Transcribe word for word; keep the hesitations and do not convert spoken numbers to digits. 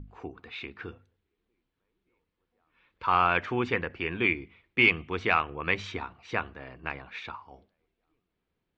苦的时刻。它出现的频率并不像我们想象的那样少。